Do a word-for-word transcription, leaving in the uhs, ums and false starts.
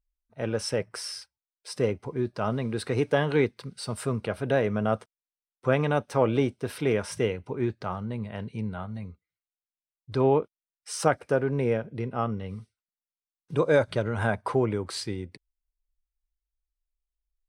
eller sex steg på utandning. Du ska hitta en rytm som funkar för dig, men att poängen är att ta lite fler steg på utandning än inandning. Då saktar du ner din andning. Då ökar du den här koldioxid